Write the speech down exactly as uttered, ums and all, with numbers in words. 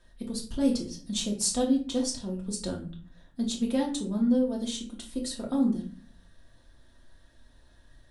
It was plated, and she had studied just how it was done, and she began to wonder whether she could fix her own then.